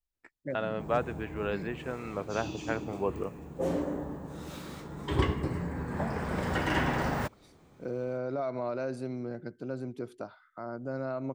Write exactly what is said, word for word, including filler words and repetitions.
انا من بعد فيجواليزيشن ما فتحتش حاجه في مبادره. آه لا، ما لازم كنت لازم تفتح ده. انا اما